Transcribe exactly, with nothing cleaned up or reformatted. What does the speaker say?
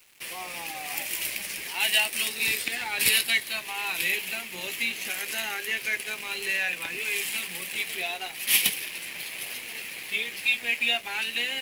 आज आप लोग लेके आलिया कट का माल एकदम बहुत ही शानदार आलिया कट का माल ले आए भाइयों, एकदम बहुत ही प्यारा। सीट की पेटियां मान ले